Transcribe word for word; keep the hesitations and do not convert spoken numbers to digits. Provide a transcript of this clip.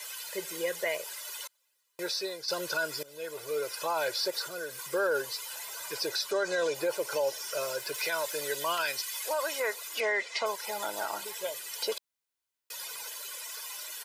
Padilla Bay. You're seeing sometimes in the neighborhood of five, six hundred birds. It's extraordinarily difficult uh, to count in your minds. What was your, your total count on that one? Two. Two.